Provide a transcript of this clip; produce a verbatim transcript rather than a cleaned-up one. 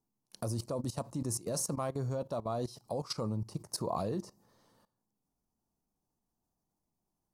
Also ich glaube, ich habe die das erste Mal gehört, da war ich auch schon einen Tick zu alt.